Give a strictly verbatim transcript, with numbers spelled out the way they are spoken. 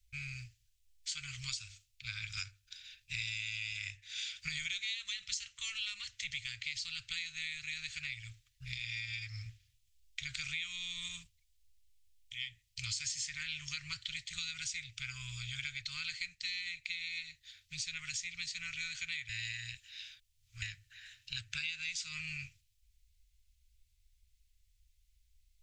Mm, son hermosas, la verdad. Eh, bueno, yo creo que voy a empezar con la más típica, que son las playas de Río de Janeiro. Eh, creo que Río, eh, no sé si será el lugar más turístico de Brasil, pero yo creo que toda la gente que menciona Brasil menciona Río de Janeiro. Eh, eh, las playas de ahí son